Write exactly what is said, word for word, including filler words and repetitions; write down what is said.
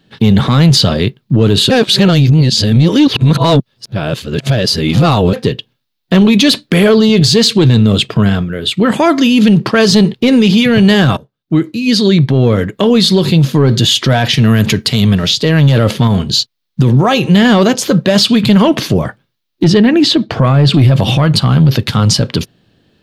In hindsight, what a and we just barely exist within those parameters. We're hardly even present in the here and now. We're easily bored, always looking for a distraction or entertainment or staring at our phones. The right now, that's the best we can hope for. Is it any surprise we have a hard time with the concept of